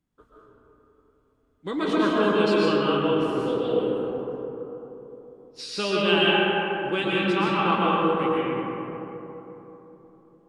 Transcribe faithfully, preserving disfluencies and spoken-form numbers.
We're much more focused on both full, so that when we talk about what we're